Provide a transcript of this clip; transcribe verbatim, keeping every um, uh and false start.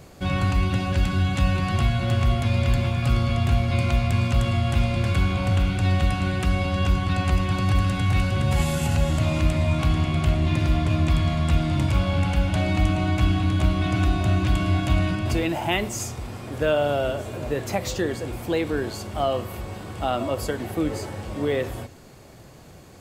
To enhance the the textures and flavors of um, of certain foods with